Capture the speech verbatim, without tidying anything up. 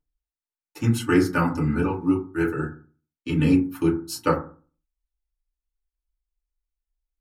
Teams race down the Middle Root River in eight-foot start.